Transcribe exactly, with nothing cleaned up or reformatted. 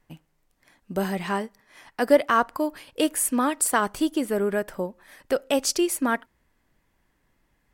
बहरहाल, अगर आपको एक स्मार्ट साथी की ज़रूरत हो तो एच टी स्मार्ट